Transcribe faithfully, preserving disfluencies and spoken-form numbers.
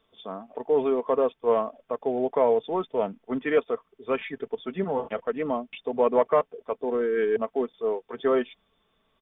Прокурор ходатайства такого лукавого свойства. В интересах защиты подсудимого необходимо, чтобы адвокат, который находится в противоречии